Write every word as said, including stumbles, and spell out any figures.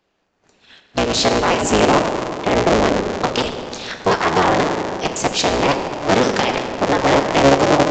division by zero രണ്ട് one. Okay, അപ്പോൾ അതാണ് എക്സെപ്ഷൻ്റെ ഒരു കാര്യം. അപ്പോൾ നമ്മൾ എന്തൊക്കെ